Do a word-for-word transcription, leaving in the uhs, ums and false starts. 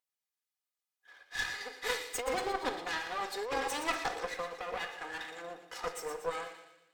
结婚都很难了，我觉得经济好的时候，到晚上还能考结婚。